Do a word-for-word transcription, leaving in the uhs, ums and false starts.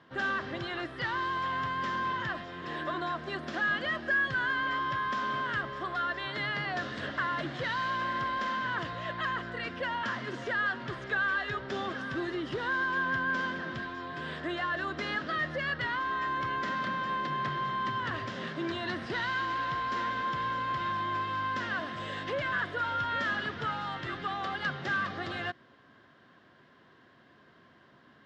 Так нельзя, вновь не станет зала пламенем, а я отрекаюсь, отпускаю Бог судья. Я любила тебя, нельзя. Я звала любовью, боль, а так нельзя.